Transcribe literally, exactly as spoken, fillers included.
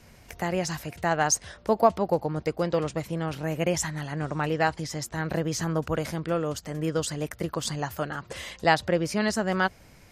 hectáreas afectadas. Poco a poco, como te cuento, los vecinos regresan a la normalidad y se están revisando, por ejemplo, los tendidos eléctricos en la zona. Las previsiones, además,